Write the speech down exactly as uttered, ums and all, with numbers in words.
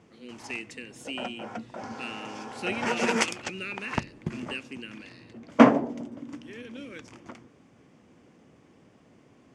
home state of Tennessee. Um, so, you know, I'm, I'm not mad. I'm definitely not mad.